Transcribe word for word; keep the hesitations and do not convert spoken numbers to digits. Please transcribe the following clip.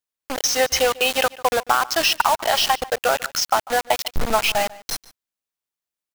ist diese Theorie jedoch problematisch, auch erscheint der Bedeutungswandel recht unwahrscheinlich.